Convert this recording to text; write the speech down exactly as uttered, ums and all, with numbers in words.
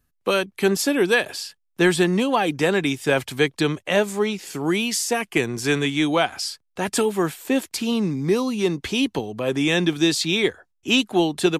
But consider this. There's a new identity theft victim every three seconds in the U S That's over fifteen million people by the end of this year, equal to the